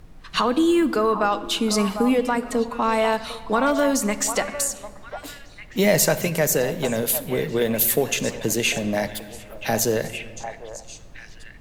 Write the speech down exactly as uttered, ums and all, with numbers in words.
How do you go about choosing who you'd like to acquire? What are those next steps? Yes, I think as a, you know, we're, we're in a fortunate position that as a